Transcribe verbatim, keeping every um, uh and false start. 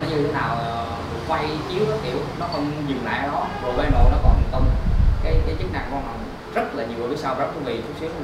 như thế nào quay chiếu các kiểu nó không dừng lại ở đó, rồi Vino nó còn tung cái cái chức năng của nó rất là nhiều ở phía sau, rất thú vị chút xíu.